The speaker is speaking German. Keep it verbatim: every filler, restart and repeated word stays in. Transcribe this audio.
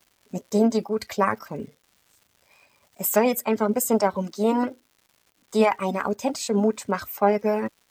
mit denen die gut klarkommen. Es soll jetzt einfach ein bisschen darum gehen, dir eine authentische Mutmach-Folge